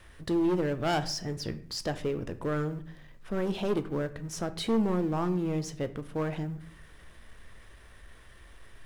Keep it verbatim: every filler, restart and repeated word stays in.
"Do neither of us," answered Stuffy with a groan, for he hated work and saw two more long years of it before him.